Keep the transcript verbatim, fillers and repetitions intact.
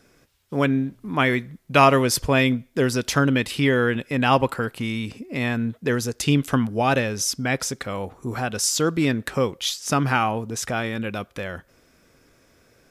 When my daughter was playing, there's a tournament here in, in Albuquerque, and there was a team from Juarez, Mexico, who had a Serbian coach. Somehow this guy ended up there.